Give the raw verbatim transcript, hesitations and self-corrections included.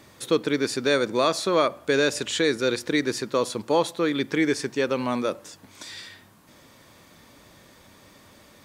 sto trideset devet glasova, pedeset šest zarez trideset osam posto ili trideset jedan mandat.